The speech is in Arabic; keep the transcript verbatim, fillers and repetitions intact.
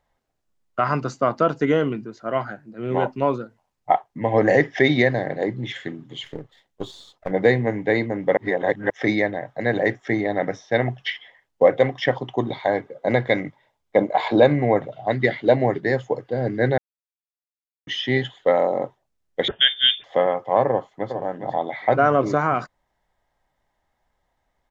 صح، انت استهترت جامد بصراحة يعني، ده من وجهة ما نظري. ما هو العيب فيا انا، العيب مش في مش في بص، انا دايما دايما براجع العيب فيا انا، انا العيب فيا انا، بس انا ما كنتش وقتها، ما كنتش هاخد كل حاجه. انا كان كان احلام ور... عندي احلام ورديه في وقتها ان انا الشيخ ف فتعرف مثلا على لا انا حد. بصراحة